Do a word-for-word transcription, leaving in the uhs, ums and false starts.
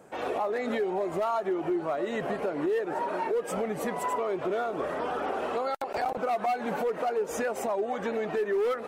Além de Rosário do Ivaí, Pitangueiras, outros municípios que estão entrando. Então é, é um trabalho de fortalecer a saúde no interior